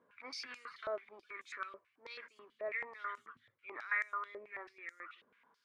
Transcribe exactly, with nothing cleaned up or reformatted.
This use of the intro may be better known in Ireland than the original.